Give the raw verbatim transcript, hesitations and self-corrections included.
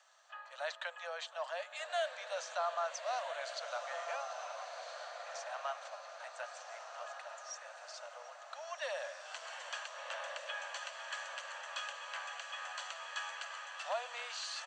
Vielleicht könnt ihr euch noch erinnern, wie das damals war, oder ist zu lange her? Der ist Hermann von Einsatzleben-Podcast, Servus, hallo und Gute. Freue mich,